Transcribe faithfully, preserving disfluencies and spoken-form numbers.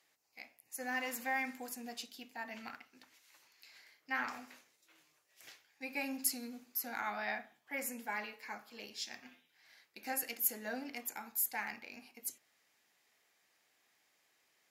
Okay, so that is very important that you keep that in mind. Now, we're going to, to our present value calculation. Because it's a loan, it's outstanding. It's